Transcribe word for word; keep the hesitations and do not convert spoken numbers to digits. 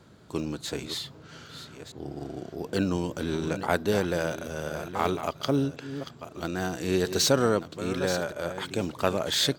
يكون متسيس، وأنه العدالة على الأقل أنا يتسرب إلى أحكام القضاء الشك